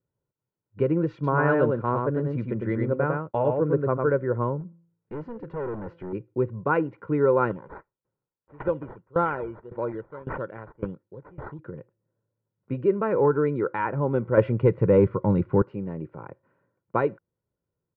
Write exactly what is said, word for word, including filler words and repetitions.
Getting the smile and confidence you've been dreaming about, all from the comfort of your home, isn't a total mystery with Bite Clear Aligner. Don't be surprised if all your friends start asking, what's your secret? Begin by ordering your at-home impression kit today for only fourteen ninety-five. Bite